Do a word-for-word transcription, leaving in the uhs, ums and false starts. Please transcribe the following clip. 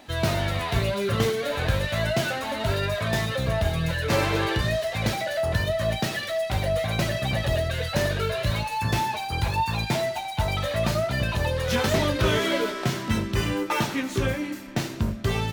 Just one thing I can say,